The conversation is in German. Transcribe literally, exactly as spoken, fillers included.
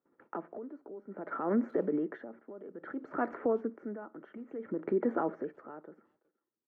Aufgrund des großen Vertrauens der Belegschaft wurde er Betriebsratsvorsitzender und schließlich Mitglied des Aufsichtsrates.